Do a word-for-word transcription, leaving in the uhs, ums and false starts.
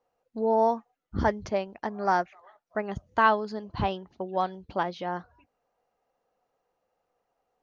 War, hunting, and love bring a thousand pain for one pleasure.